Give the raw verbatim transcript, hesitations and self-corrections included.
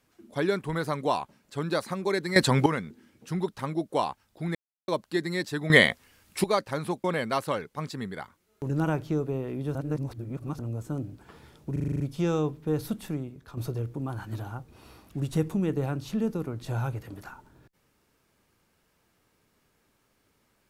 관련 도매상과 전자상거래 등의 정보는 중국 당국과 국내 업계 등에 제공해 추가 단속권에 나설 방침입니다. 우리나라 기업의 유조단들 유통하는 것은 우리 기업의 수출이 감소될 뿐만 아니라 우리 제품에 대한 신뢰도를 저하하게 됩니다.